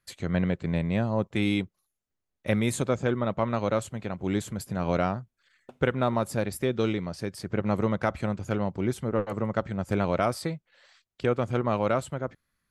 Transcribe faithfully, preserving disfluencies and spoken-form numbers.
εξοικειωμένοι με την έννοια ότι εμείς όταν θέλουμε να πάμε να αγοράσουμε και να πουλήσουμε στην αγορά, πρέπει να ματσαριστεί η εντολή μας. Έτσι. Πρέπει να βρούμε κάποιον όταν θέλουμε να πουλήσουμε, πρέπει να βρούμε κάποιον να θέλει να αγοράσει και όταν θέλουμε να αγοράσουμε κάποιον